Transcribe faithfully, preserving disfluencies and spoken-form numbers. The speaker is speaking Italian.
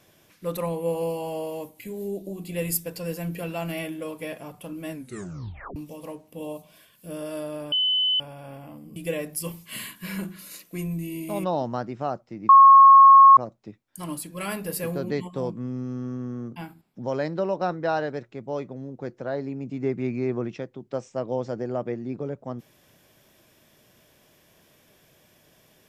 lo trovo più utile rispetto ad esempio all'anello che attualmente è un po' troppo eh, di grezzo. No, Quindi, no, ma di fatti, di fatti. no, no, sicuramente se Che ti ho detto, uno... mh, Eh, volendolo cambiare perché poi comunque tra i limiti dei pieghevoli c'è tutta sta cosa della pellicola e quant'altro.